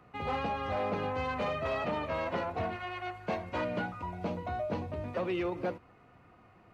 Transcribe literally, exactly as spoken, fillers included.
कवियों का